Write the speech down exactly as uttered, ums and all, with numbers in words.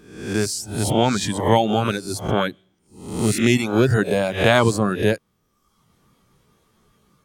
this this woman, she's a grown woman at this point, was meeting with her dad. Dad was on her de-